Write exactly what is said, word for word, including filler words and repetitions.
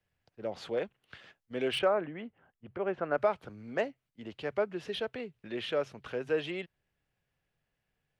C'est leur souhait. Mais le chat, lui, il peut rester en appart, mais il est capable de s'échapper. Les chats sont très agiles.